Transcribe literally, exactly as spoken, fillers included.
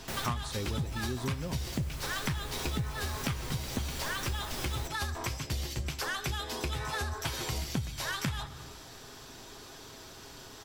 Can't say whether he is or not.